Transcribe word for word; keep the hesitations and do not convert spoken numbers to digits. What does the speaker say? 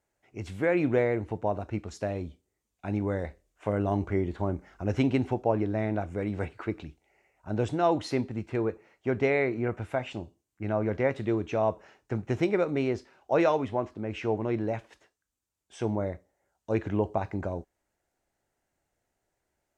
It's very rare in football that people stay anywhere for a long period of time. And I think in football you learn that very, very quickly. And there's no sympathy to it. You're there, you're a professional. You know, you're there to do a job. The, the thing about me is I always wanted to make sure when I left somewhere, I could look back and go,